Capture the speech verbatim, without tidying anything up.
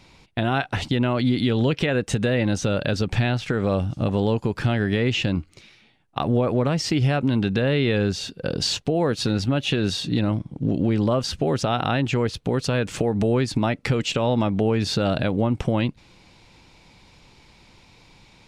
And I, you know, you, you look at it today, and as a as a pastor of a of a local congregation, uh, what what I see happening today is uh, sports. And as much as you know, we love sports. I, I enjoy sports. I had four boys. Mike coached all of my boys uh, at one point.